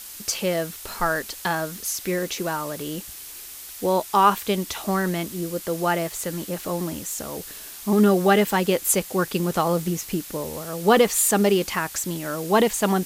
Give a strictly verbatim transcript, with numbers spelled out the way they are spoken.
part of spirituality will often torment you with the what ifs and the if onlys. So, oh no, what if I get sick working with all of these people? Or what if somebody attacks me? Or what if someone